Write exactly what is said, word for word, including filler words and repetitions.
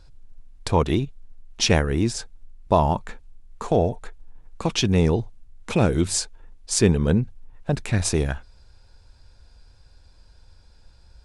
toddy, cherries, bark, cork, cochineal, cloves, cinnamon, and cassia.